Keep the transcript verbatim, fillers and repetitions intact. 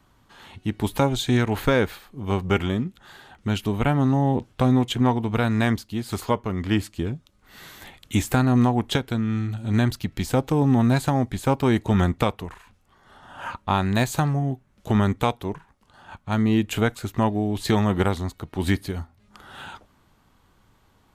и поставяше Ерофеев в Берлин. Междувременно той научи много добре немски, със слаб английския и стана много четен немски писател, но не само писател и коментатор. А не само коментатор, ами човек с много силна гражданска позиция.